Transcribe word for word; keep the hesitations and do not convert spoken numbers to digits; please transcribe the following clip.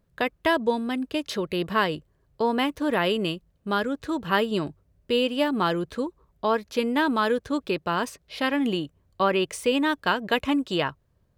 कट्टाबोम्मन के छोटे भाई, ओमैथुराई ने मारुथु भाइयों, पेरिया मारुथु और चिन्ना मारुथु के पास शरण ली और एक सेना का गठन किया।